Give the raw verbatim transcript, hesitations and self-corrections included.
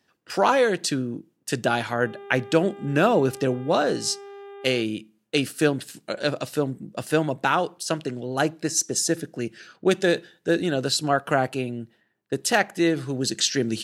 prior to to Die Hard, I don't know if there was a a film a film a film about something like this specifically, with the the you know the smart cracking detective who was extremely